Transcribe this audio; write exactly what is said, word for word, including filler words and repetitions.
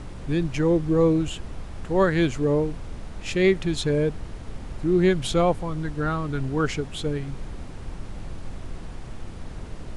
Then Job rose, tore his robe, shaved his head, threw himself on the ground, and worshipped, saying,